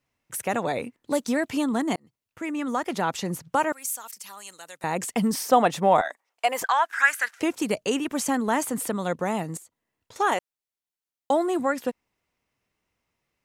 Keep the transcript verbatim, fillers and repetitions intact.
getaway, like European linen, premium luggage options, buttery soft Italian leather bags, and so much more. And is all priced at fifty to eighty percent less than similar brands. Plus, only works with